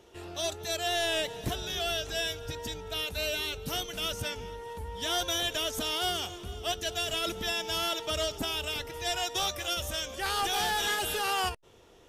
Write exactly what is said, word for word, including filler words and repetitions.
और तेरे खले होए देन च चिंता दे आ थम डासन या मैं डासा और जदा रल पिया नाल भरोसा रख तेरे दुख रासन या मैं रासा